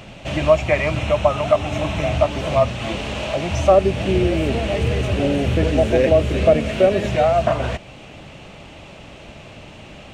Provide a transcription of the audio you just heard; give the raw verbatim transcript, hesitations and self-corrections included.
que nós queremos, que é o padrão caprichoso que a gente está acostumado aqui. A gente sabe que o Festival Popular de Pariquí foi anunciado